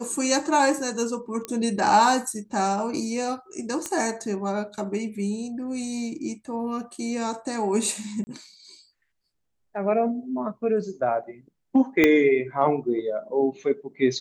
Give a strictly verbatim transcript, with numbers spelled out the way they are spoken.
eu fui atrás, né, das oportunidades e tal, e, eu- e deu certo. Eu acabei vindo e, e tô aqui até hoje. Agora, uma curiosidade. Por que Hungria? Ou foi porque